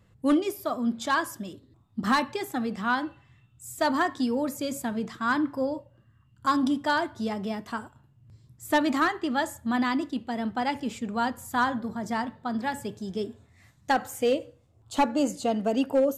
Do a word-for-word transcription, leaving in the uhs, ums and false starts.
उन्नीस सौ उनचास में भारतीय संविधान सभा की ओर से संविधान को अंगीकार किया गया था। संविधान दिवस मनाने की परंपरा की शुरुआत साल दो हज़ार पंद्रह से की गई। तब से छब्बीस जनवरी को